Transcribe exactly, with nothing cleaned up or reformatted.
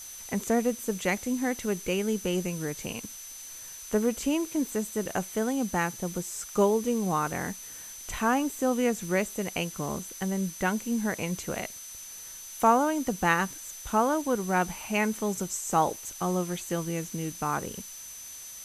and started subjecting her to a daily bathing routine. The routine consisted of filling a bathtub with scalding water, tying Sylvia's wrists and ankles, and then dunking her into it. Following the baths, Paula would rub handfuls of salt all over Sylvia's nude body.